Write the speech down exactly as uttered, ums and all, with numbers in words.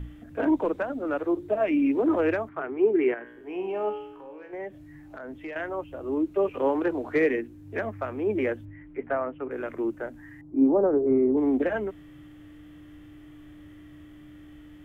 Estaban cortando la ruta y, bueno, eran familias, niños, jóvenes, ancianos, adultos, hombres, mujeres. Eran familias que estaban sobre la ruta. Y, bueno, eh, un gran